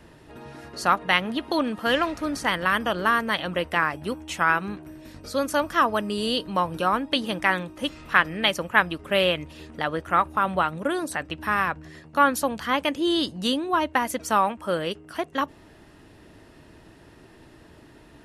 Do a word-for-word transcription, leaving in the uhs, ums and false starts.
SoftBank ญี่ปุ่นเผยลงทุนแสนล้านดอลลาร์ในอเมริกายุคทรัมป์ส่วนเสริมข่าววันนี้มองย้อนปีแห่งการพลิกผันในสงครามยูเครนและวิเคราะห์ความหวังเรื่องสันติภาพก่อนส่งท้ายกันที่หญิงวัยแปดสิบสองเผยเคล็ดลับ